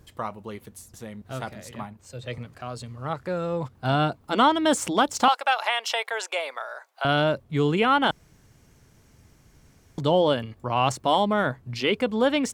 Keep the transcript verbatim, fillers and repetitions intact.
probably, if it's the same as okay, happens to yeah. mine. So taking up Kazu Morocco. Uh, Anonymous, let's talk about Handshakers Gamer. Uh, Juliana. Dolan. Ross Palmer. Jacob Livingston.